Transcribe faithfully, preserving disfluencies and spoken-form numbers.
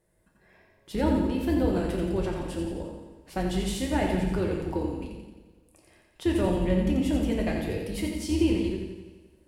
只要努力奋斗呢，就能过上好生活，反之失败就是个人不够努力。这种人定胜天的感觉的确激励了一个